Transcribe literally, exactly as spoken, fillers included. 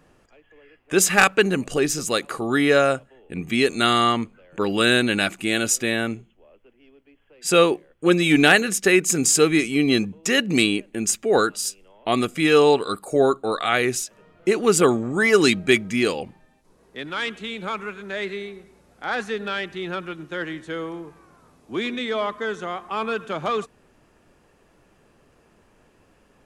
This happened in places like Korea, in Vietnam, Berlin, and Afghanistan. So, when the United States and Soviet Union did meet in sports, on the field or court or ice, it was a really big deal. In nineteen eighty, as in nineteen thirty-two, we New Yorkers are honored to host